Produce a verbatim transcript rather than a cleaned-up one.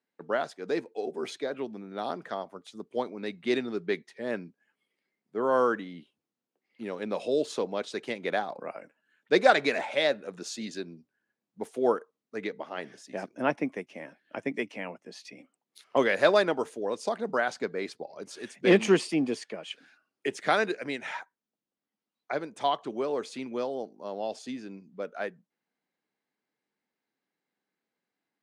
Nebraska, they've overscheduled the non-conference to the point when they get into the Big Ten, they're already, you know, in the hole so much they can't get out. Right. They got to get ahead of the season before they get behind the season. Yeah, and I think they can. I think they can with this team. Okay, headline number four. Let's talk Nebraska baseball. It's it's been interesting discussion. It's kind of, I mean, I haven't talked to Will or seen Will um, all season, but I